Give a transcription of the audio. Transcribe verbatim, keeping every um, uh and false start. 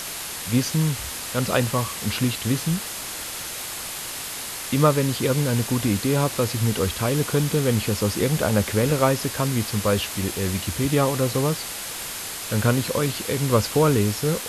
Wissen, ganz einfach und schlicht Wissen. Immer wenn ich irgendeine gute Idee habe, was ich mit euch teilen könnte, wenn ich das aus irgendeiner Quelle reißen kann, wie zum Beispiel äh, Wikipedia oder sowas, dann kann ich euch irgendwas vorlesen